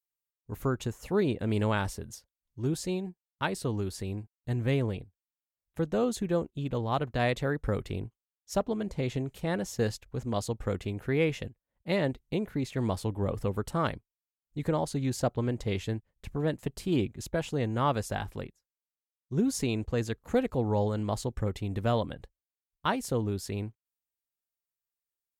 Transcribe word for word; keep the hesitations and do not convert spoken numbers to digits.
refer to three amino acids, leucine, isoleucine, and valine. For those who don't eat a lot of dietary protein, supplementation can assist with muscle protein creation and increase your muscle growth over time. You can also use supplementation to prevent fatigue, especially in novice athletes. Leucine plays a critical role in muscle protein development. Isoleucine